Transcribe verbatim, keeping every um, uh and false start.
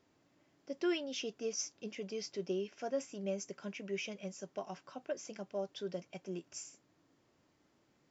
The two initiatives introduced today further cements the contribution and support of corporate Singapore to the athletes